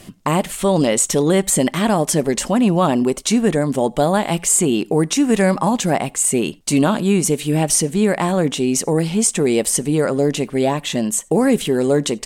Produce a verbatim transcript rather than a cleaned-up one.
Add fullness to lips in adults over twenty-one with Juvederm Volbella X C or Juvederm Ultra X C. Do not use if you have severe allergies or a history of severe allergic reactions, or if you're allergic